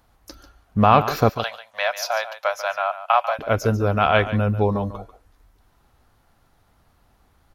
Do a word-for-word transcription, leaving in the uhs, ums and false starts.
Mark verbringt mehr Zeit bei seiner Arbeit als in seiner eigenen Wohnung.